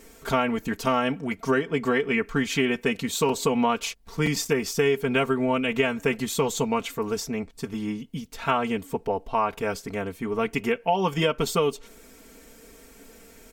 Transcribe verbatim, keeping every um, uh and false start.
kind with your time. We greatly, greatly appreciate it. Thank you so, so much. Please stay safe. And everyone, again, thank you so, so much for listening to the Italian Football Podcast. Again, if you would like to get all of the episodes,